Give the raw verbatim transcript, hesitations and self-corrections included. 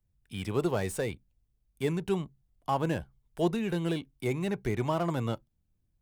ഇരുപത് വയസ്സായി, എന്നിട്ടും അവന് പൊതുയിടങ്ങളിൽ എങ്ങനെ പെരുമാറണമെന്ന്